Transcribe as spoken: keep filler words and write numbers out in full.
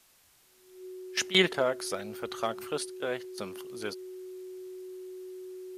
Spieltag seinen Vertrag fristgerecht zum Saisonende